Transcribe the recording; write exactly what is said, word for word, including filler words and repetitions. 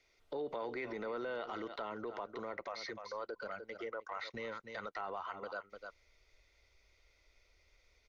ඔව් පහුගිය දිනවල අලුත් ආණ්ඩුව පත් වුණාට පස්සේ මොනවද කරන්න කියන ප්‍රශ්නය යන තාව අහන්න ගන්න.